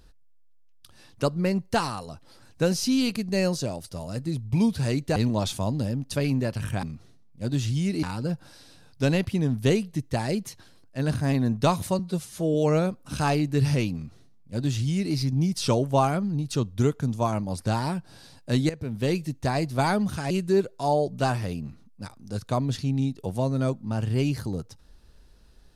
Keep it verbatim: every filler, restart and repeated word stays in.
Dat mentale. Dan zie ik het Nederlands elftal. Het is bloedheet, daar heb je last van, hè, tweeëndertig graden. Ja, dus hier in graden. Dan heb je een week de tijd en dan ga je een dag van tevoren ga je erheen. Ja, dus hier is het niet zo warm, niet zo drukkend warm als daar. Uh, je hebt een week de tijd, waarom ga je er al daarheen? Nou, dat kan misschien niet of wat dan ook, maar regel het.